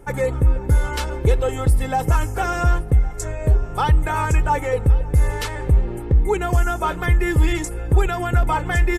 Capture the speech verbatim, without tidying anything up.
Again, get on you still a Santa. Man down it again. We don't want no bad mind disease. We don't want no bad mind disease.